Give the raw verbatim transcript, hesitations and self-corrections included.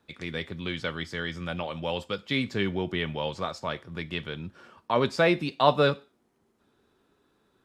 they could lose every series and they're not in Worlds, but G two will be in Worlds. That's like the given. I would say the other